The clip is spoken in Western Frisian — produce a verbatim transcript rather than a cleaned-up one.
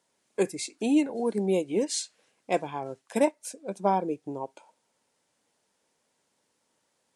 It is ien oere middeis en we hawwe krekt it waarmiten op.